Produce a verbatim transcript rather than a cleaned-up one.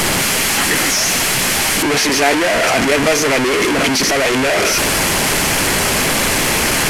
La cisalla aviat va esdevenir la principal eina